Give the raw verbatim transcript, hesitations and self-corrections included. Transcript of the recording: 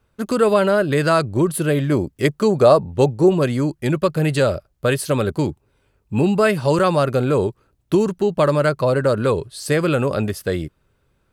సరకు రవాణా లేదా గూడ్స్ రైళ్లు ఎక్కువగా బొగ్గు మరియు ఇనుప ఖనిజ పరిశ్రమలకు ముంబై హౌరా మార్గంలో తూర్పు, పడమర కారిడార్లో సేవలను అందిస్తాయి.